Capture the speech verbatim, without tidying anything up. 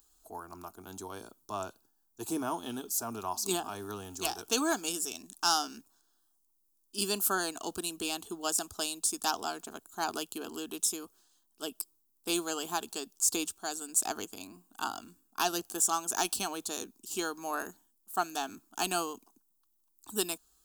core and I'm not going to enjoy it. But they came out and it sounded awesome. Yeah. I really enjoyed yeah, it. They were amazing. Um, even for an opening band who wasn't playing to that large of a crowd, like you alluded to, like they really had a good stage presence, everything. Um, I liked the songs. I can't wait to hear more from them. I know the Nick